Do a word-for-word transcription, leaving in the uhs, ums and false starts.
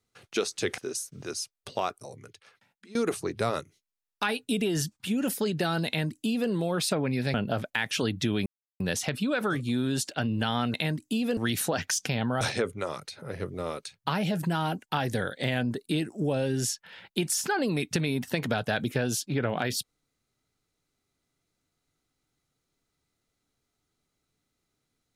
just to this this plot element. Beautifully done. I it is beautifully done, and even more so when you think of actually doing this. Have you ever used a non and even reflex camera? I have not. I have not. I have not either. And it was, it's stunning me, to me to think about that because, you know, I